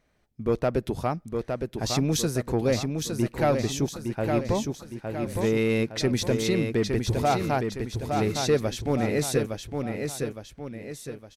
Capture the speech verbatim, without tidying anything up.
באותה בטוחה, באותה בטוחה. השימוש הזה קורה, בעיקר בשוק הריפו, וכשמשתמשים בבטוחה אחת, לשבע, שמונה, עשר,